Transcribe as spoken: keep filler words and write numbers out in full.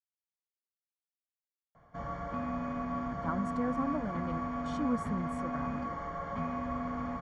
Downstairs on the landing, she was soon surrounded.